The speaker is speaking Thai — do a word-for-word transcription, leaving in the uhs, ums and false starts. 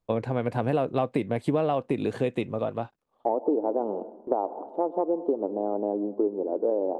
โอ้ทำไมมันทำให้เราเราติดไหมคิดว่าเราติดหรือเคยติดมาก่อนปะอ๋อติครับอย่างแบบชอบชอบเล่นเกมแบบแนวแนวยิงปืนอยู่แล้วด้วยอะ